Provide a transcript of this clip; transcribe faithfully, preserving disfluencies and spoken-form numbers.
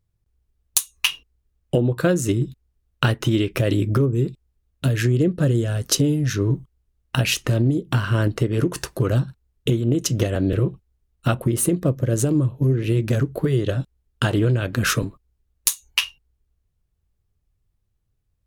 Omukazi ataire kariibobe ajwaire empare ya kyenju ashutami aha ntebe erikutukura eine ekigaramiro akwitse empapura z'amahurire garikwera ariyo nagashoma.